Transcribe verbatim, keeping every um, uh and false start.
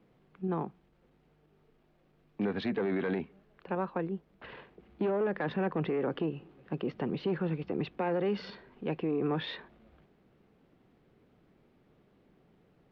No. ¿Necesita vivir allí? Trabajo allí. Yo la casa la considero aquí. Aquí están mis hijos, aquí están mis padres y aquí vivimos